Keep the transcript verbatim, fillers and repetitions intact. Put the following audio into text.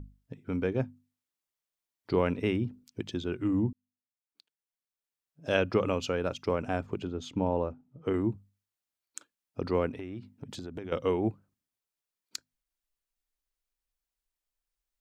even bigger. Draw an E, which is a U. Uh, draw, no, sorry, that's draw an F, which is a smaller U. I'll draw an E, which is a bigger O.